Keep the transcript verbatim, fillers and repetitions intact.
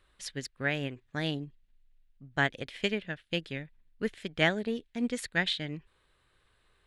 This was gray and plain, but it fitted her figure with fidelity and discretion.